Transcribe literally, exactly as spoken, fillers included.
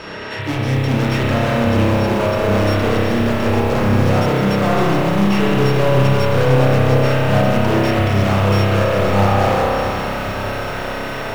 I díky nečekání jako první zásadní spálení hodíček dostal možnost trénovat jako na několika závodech.